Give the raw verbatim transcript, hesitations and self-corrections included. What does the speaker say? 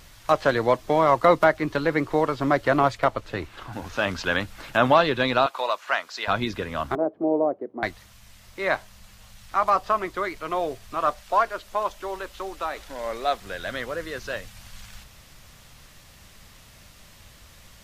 I'll tell you what, boy, I'll go back into living quarters and make you a nice cup of tea. Oh, thanks, Lemmy. And while you're doing it, I'll call up Frank, see how he's getting on. And that's more like it, mate. Here, how about something to eat and all? Not a bite has passed your lips all day. Oh, lovely, Lemmy. Whatever you say.